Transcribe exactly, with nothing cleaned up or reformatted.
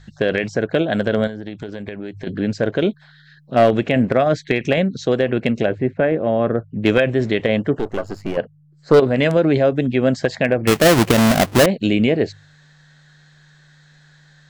the red circle, another one is represented with the green circle. Uh, we can draw a straight line so that we can classify or divide this data into two classes here. So whenever we have been given such kind of data, we can apply linear estimation.